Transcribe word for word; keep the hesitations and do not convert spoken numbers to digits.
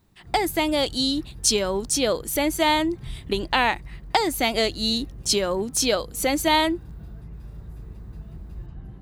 二三二一九九三三零二二三二一九九三三。